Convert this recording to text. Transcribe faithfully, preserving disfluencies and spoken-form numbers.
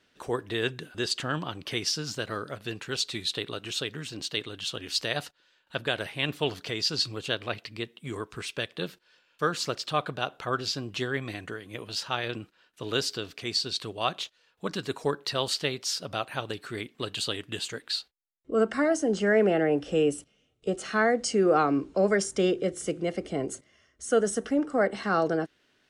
Court did this term on cases that are of interest to state legislators and state legislative staff. I've got a handful of cases in which I'd like to get your perspective. First, let's talk about partisan gerrymandering. It was high on the list of cases to watch. What did the court tell states about how they create legislative districts? Well, the partisan gerrymandering case, it's hard to um, overstate its significance. So the Supreme Court held in a